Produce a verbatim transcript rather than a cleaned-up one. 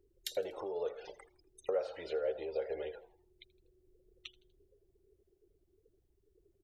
any cool like recipes or ideas I can make.